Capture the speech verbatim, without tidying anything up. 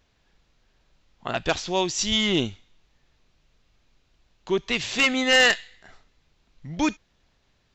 On aperçoit aussi côté féminin, bout